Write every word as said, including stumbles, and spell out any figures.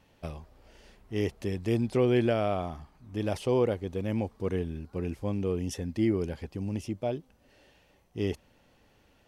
Este, dentro de, la, de las obras que tenemos por el, por el Fondo de Incentivo de la Gestión Municipal, este,